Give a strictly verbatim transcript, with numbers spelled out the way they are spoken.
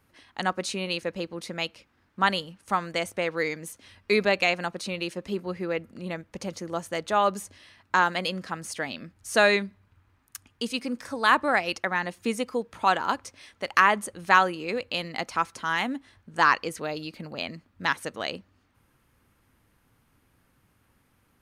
an opportunity for people to make money from their spare rooms. Uber gave an opportunity for people who had, you know, potentially lost their jobs, um, an income stream. So if you can collaborate around a physical product that adds value in a tough time, that is where you can win massively.